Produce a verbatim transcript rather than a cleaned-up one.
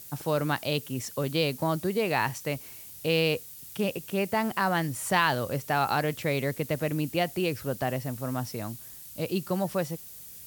forma X o Y. Cuando tú llegaste, eh, ¿qué, qué tan avanzado estaba AutoTrader que te permitía a ti explotar esa información? Eh, ¿Y cómo fue ese?